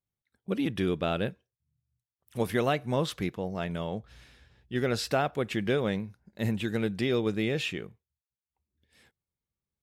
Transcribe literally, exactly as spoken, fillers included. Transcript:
What do you do about it? Well, if you're like most people I know, you're going to stop what you're doing and you're going to deal with the issue.